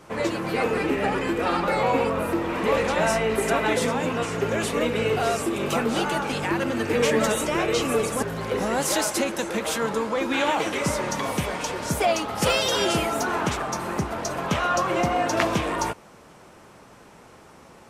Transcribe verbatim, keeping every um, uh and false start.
Can we get the Adam in the picture too? Statues. Well, let's just take the picture the way we are. Say cheese!